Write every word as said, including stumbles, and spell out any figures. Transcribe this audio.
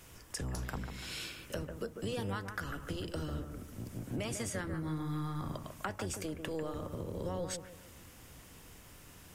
So welcome. Uh, vienu atkāpi. Uh, mēs esam uh, attīstīto valstu